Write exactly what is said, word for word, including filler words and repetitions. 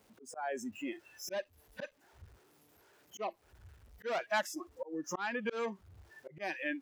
as high as you can. Set, hit, jump. Good, excellent. What we're trying to do, again, and